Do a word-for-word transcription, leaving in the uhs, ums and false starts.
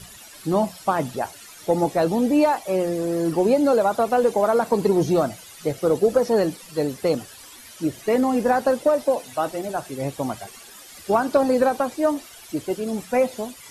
no falla. Como que algún día el gobierno le va a tratar de cobrar las contribuciones. Despreocúpese del, del tema. Si usted no hidrata el cuerpo, va a tener acidez estomacal. ¿Cuánto es la hidratación? Si usted tiene un peso